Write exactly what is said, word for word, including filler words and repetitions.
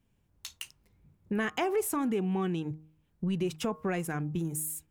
Na every Sunday morning we dey chop rice and beans.